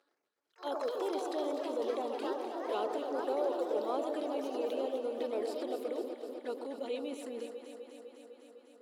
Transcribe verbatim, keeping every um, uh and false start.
ఆ కొత్త రెస్టారెంట్‌కి వెళ్ళడానికి రాత్రిపూట ఒక ప్రమాదకరమైన ఏరియాలో నుండి నడుస్తున్నప్పుడు నాకు భయమేసింది.